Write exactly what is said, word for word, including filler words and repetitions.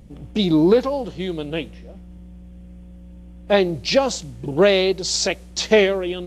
belittled human nature and just bred sectarian